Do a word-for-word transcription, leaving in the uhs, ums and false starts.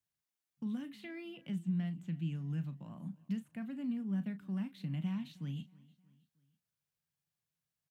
Luxury is meant to be livable. Discover the new leather collection at Ashley.